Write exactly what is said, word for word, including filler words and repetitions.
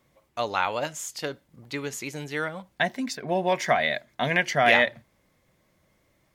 allow us to do a season zero? I think so. Well, we'll try it. I'm going to try yeah. it.